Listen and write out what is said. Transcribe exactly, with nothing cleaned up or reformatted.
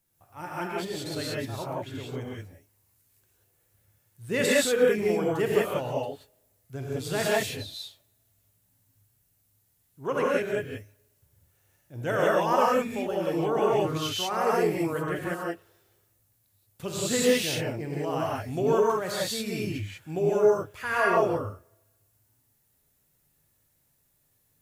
I, I'm just going to say this, I hope you're still with me. This could be more difficult than possessions. Really could be. And there are a lot of people in the world who are striving for a different position in life, more prestige, more power.